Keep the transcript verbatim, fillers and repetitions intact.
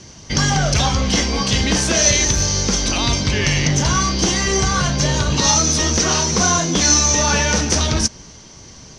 Tom King will keep me safe. Tom King. Tom King, lockdown. Arms will drop on you. I am Thomas.